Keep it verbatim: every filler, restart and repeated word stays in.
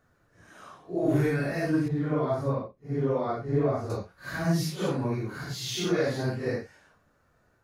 오후에는 애들 데리러 와서 데리러 와 데려와서 간식 좀 먹이고 같이 쉬어야 잘 때